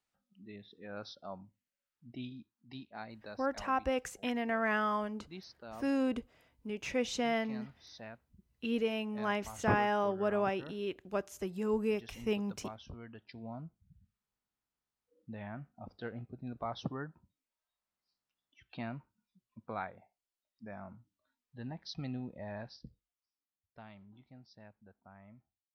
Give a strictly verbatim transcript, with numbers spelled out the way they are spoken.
This is um D D I dash L D. More topics in and around food, nutrition, eating, lifestyle, what do I eat, what's the yogic Just thing input the to password that you want. Then after inputting the password, you can apply. Then the next menu is time. You can set the time